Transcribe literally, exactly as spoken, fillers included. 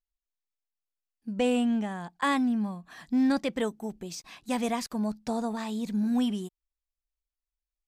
Venga, ánimo, no te preocupes, ya verás cómo todo va a ir muy bien.